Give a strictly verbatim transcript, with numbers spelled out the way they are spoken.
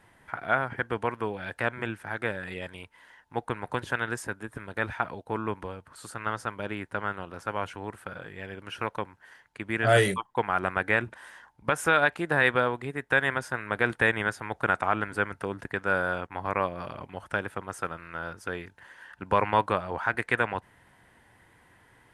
حقها. احب برضو اكمل في حاجه يعني ممكن ما اكونش انا لسه اديت المجال حقه كله، ب- بخصوص ان انا مثلا بقالي تمانية ولا سبعة شهور، ف يعني ده مش رقم كبير انك ايوه. تحكم على مجال. بس اكيد هيبقى وجهتي التانية مثلا مجال تاني، مثلا ممكن اتعلم زي ما انت قلت كده مهارة مختلفة مثلا زي البرمجة او حاجة كده